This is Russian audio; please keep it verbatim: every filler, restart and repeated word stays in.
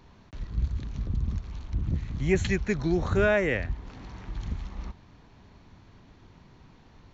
если ты глухая